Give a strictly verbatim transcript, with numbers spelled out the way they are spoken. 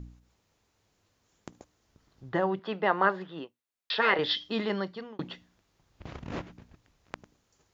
Да у тебя мозги шаришь или натянуть?